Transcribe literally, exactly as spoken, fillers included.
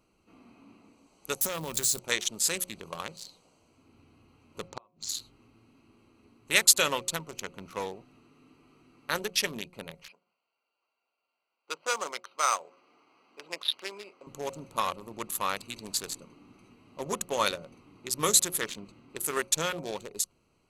the thermal dissipation safety device, the pumps, the external temperature control, and the chimney connection. The Thermomix valve is an extremely important part of the wood-fired heating system. A wood boiler is most efficient if the return water is